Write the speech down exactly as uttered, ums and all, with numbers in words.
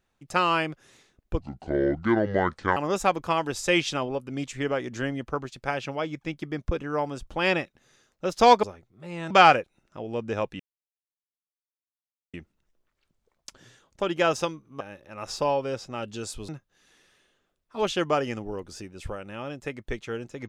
time. Book a call. Get on my account. Let's have a conversation. I would love to meet you, hear about your dream, your purpose, your passion, why you think you've been put here on this planet. Let's talk like, man, about it. I would love to help you. I thought you guys something, and I saw this, and I just was. I wish everybody in the world could see this right now. I didn't take a picture. I didn't take a